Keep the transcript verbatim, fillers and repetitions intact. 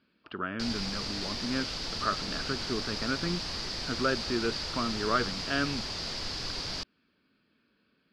around and nobody wanting it, apart from Netflix, who will take anything, has led to this finally arriving. Um,